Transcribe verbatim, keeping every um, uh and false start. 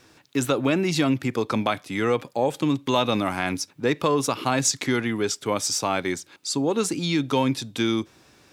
is that when these young people come back to Europe, often with blood on their hands, they pose a high security risk to our societies. So what is the E U going to do